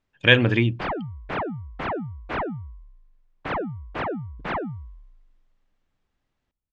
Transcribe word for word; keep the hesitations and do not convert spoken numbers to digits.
ريال مدريد.